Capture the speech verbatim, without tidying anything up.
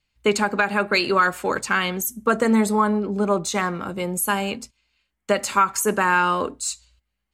They talk about how great you are four times, but then there's one little gem of insight that talks about